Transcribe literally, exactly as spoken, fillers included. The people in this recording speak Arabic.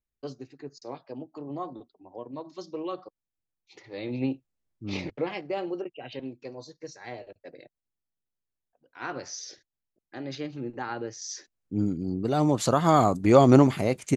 قصدي فكره صلاح كان ممكن رونالدو، طب ما هو رونالدو فاز باللقب. فاهمني؟ مم. راح اداها المدرك عشان كان وصيف كاس عالم. طب يعني عبس. انا شايف ان ده عبس. مم. لا، هم بصراحة بيقع منهم حاجات كتير